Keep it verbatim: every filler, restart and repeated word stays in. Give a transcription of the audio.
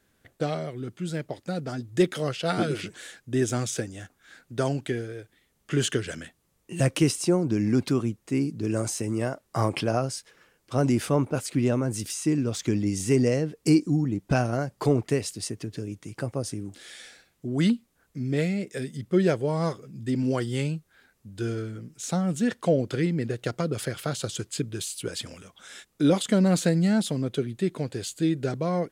facteur le plus important dans le décrochage oui. des enseignants. Donc, euh, plus que jamais. La question de l'autorité de l'enseignant en classe prend des formes particulièrement difficiles lorsque les élèves et ou les parents contestent cette autorité. Qu'en pensez-vous? Oui, mais euh, il peut y avoir des moyens de, sans dire contrer, mais d'être capable de faire face à ce type de situation-là. Lorsqu'un enseignant, son autorité est contestée, d'abord,